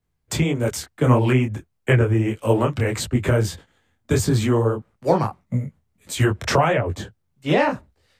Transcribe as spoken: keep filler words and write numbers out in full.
team that's going to lead into the Olympics because this is your warm-up. It's your tryout. Yeah.